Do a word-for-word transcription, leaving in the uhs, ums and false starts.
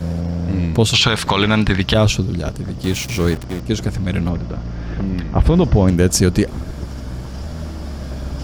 Mm. Πόσο σε ευκολύνανε τη δικιά σου δουλειά, τη δική σου ζωή, τη δική σου καθημερινότητα. Mm. Αυτό είναι το point, έτσι, ότι